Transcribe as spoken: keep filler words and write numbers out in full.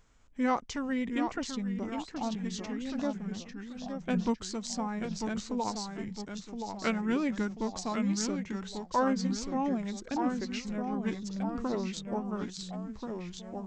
He ought to read he interesting to read books interesting on history and government, and books of science and, and philosophy, and, philosophy, and really good books on these really subjects are as enthralling as any fiction ever written in prose or verse.